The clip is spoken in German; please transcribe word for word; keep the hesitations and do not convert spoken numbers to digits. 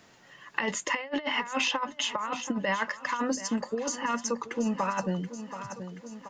Als Teil der Herrschaft Schwarzenberg kam es zum Großherzogtum Baden.